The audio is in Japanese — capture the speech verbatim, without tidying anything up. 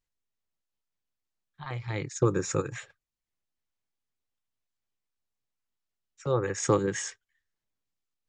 はいはい、そうですそうです。そうですそうです。